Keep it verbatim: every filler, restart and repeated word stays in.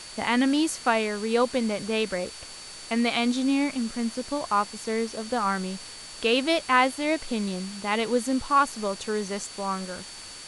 The enemy's fire reopened at daybreak, and the engineer and principal officers of the army gave it as their opinion that it was impossible to resist longer.